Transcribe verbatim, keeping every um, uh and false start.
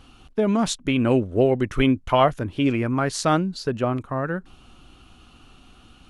"There must be no war between Tarth and Helium, my son," said John Carter.